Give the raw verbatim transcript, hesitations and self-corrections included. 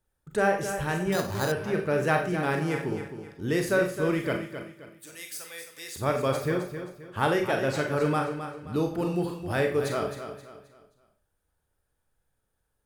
एउटा स्थानीय भारतीय प्रजाति मानिएको लेसर फ्लोरिकन, जुन एक समय देशभर बस्थ्यो, हालैका दशकहरूमा लोपोन्मुख भएको छ।